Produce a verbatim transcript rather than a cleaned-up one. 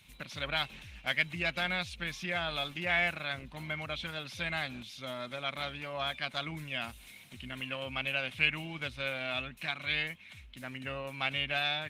per celebrar aquest dia tan especial, el dia R, en commemoració dels cent anys de la ràdio a Catalunya. I quina millor manera de fer-ho des del carrer, quina millor manera